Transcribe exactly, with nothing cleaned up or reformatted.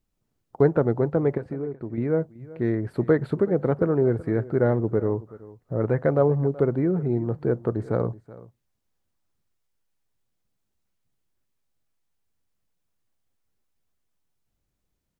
Cuéntame, cuéntame qué ha sido de tu vida, que supe, supe que entraste a la universidad a estudiar algo, pero la verdad es que andamos muy perdidos y no estoy actualizado.